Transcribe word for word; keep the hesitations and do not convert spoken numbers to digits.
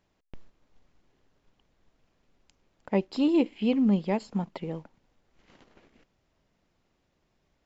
какие фильмы я смотрел